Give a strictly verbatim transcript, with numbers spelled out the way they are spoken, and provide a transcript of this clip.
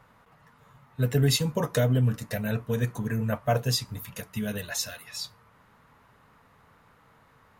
La televisión por cable multicanal puede cubrir una parte significativa de las áreas.